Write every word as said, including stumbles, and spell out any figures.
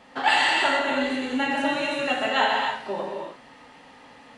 サボってるんですけど、なんかそういう姿がこう